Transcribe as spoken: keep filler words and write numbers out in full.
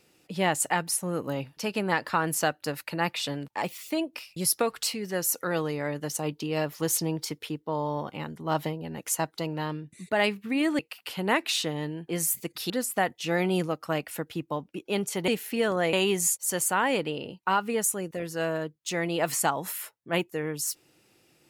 Yes, absolutely. Taking that concept of connection, I think you spoke to this earlier, this idea of listening to people and loving and accepting them. But I really, connection is the key. What does that journey look like for people in today? I feel like today's society, obviously there's a journey of self, right? There's